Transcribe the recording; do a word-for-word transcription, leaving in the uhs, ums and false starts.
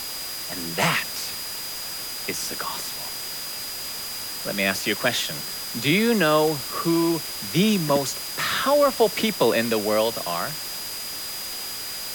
And that is the gospel. Let me ask you a question. Do you know who the most powerful people in the world are?